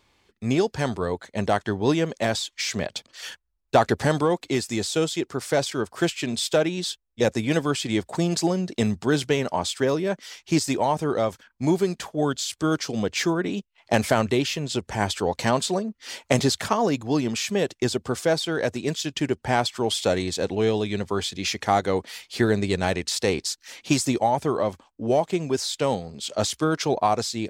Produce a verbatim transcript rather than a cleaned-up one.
Neil Pembroke and Doctor William S. Schmidt. Doctor Pembroke is the Associate Professor of Christian Studies at the University of Queensland in Brisbane, Australia. He's the author of Moving Towards Spiritual Maturity and Foundations of Pastoral Counseling, and his colleague William Schmidt is a professor at the Institute of Pastoral Studies at Loyola University, Chicago, here in the United States. He's the author of Walking with Stones, a Spiritual Odyssey